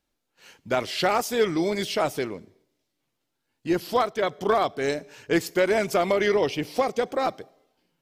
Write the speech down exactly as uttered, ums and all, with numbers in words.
Dar șase luni, șase luni. E foarte aproape experiența Mării Roșii, foarte aproape.